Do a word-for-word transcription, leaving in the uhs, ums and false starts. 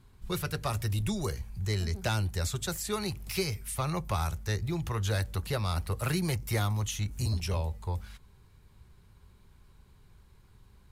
Voi fate parte di due delle tante associazioni che fanno parte di un progetto chiamato Rimettiamoci in gioco.